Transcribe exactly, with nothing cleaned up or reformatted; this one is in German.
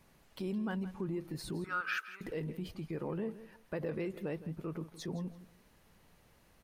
Genmanipuliertes Soja spielt eine wichtige Rolle bei der weltweiten Produktion.